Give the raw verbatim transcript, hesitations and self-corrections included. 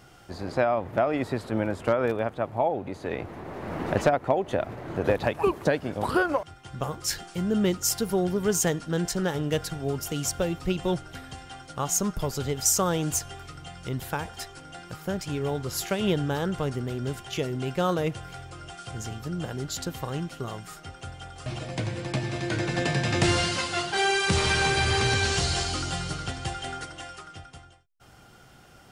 It's our value system in Australia we have to uphold, you see. It's our culture that they're take, taking on. But in the midst of all the resentment and anger towards these boat people are some positive signs. In fact, a thirty-year-old Australian man by the name of Joe Migalo has even managed to find love.